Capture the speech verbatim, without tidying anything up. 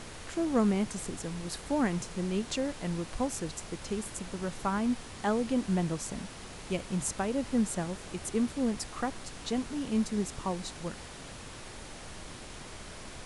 True Romanticism was foreign to the nature and repulsive to the tastes of the refined, elegant Mendelssohn, yet in spite of himself its influence crept gently into his polished work.